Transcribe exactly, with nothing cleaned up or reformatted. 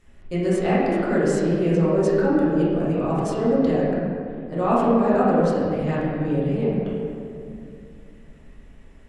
In this act of courtesy, he is always accompanied by the officer on deck, and often by others that may happen to be at hand.